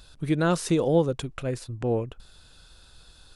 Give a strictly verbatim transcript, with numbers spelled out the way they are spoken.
We can now see all that took place on board.